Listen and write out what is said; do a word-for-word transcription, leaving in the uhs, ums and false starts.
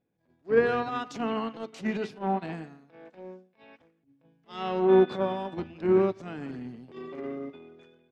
Well, I turned the key this morning. My old car wouldn't do a thing.